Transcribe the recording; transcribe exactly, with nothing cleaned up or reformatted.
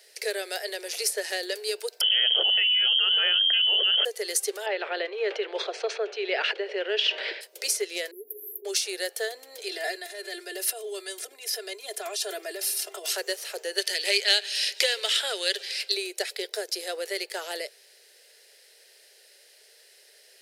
كرما أن مجلسها لم يبت الاستماع العلنية المخصصة لأحداث الرش بسليان، مشيرة إلى أن هذا الملف هو من ضمن ثمانية عشر ملف أو حدث حددتها الهيئة كمحاور لتحقيقاتها، وذلك على